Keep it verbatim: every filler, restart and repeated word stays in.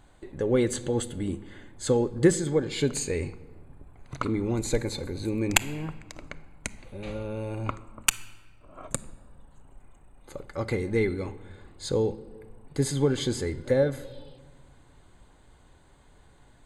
the way it's supposed to be. So this is what it should say. Give me one second so I can zoom in here. Uh, fuck. Okay, there we go. So this is what it should say. Dev